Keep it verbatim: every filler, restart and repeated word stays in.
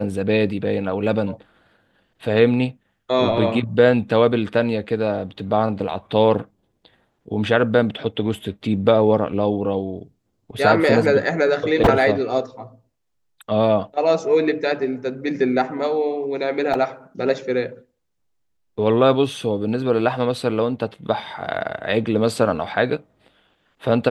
زبادي باين او لبن، فاهمني؟ اه وبتجيب اه. بان توابل تانية كده بتبقى عند العطار، ومش عارف بقى بتحط جوزة الطيب بقى، ورق لورا و... يا وساعات عم في ناس احنا احنا بتحط داخلين على عيد قرفة. الاضحى. اه خلاص قول لي بتاعت تتبيلة اللحمة و- ونعملها لحم بلاش فراخ. والله بص، هو بالنسبة للحمة مثلا لو انت هتذبح آه، عجل مثلا او حاجة، فانت